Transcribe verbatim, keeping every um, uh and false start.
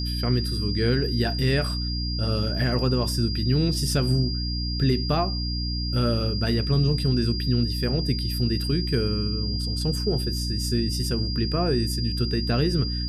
Fermez tous vos gueules. Il y a R, euh, elle a le droit d'avoir ses opinions. Si ça vous plaît pas, euh, bah il y a plein de gens qui ont des opinions différentes et qui font des trucs, euh, on, on s'en fout en fait. C'est, c'est, si ça vous plaît pas, et c'est du totalitarisme,